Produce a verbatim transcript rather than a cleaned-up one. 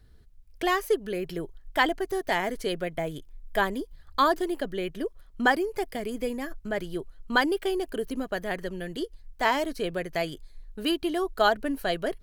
classic బ్లేడ్లు కలపతో తయారు చేయబడ్డాయి, కానీ ఆధునిక బ్లేడ్లు మరింత ఖరీదైన మరియు మన్నికైన కృత్రిమ పదార్థం నుండి తయారు చేయబడతాయి, వీటిలో కార్బన్ ఫైబర్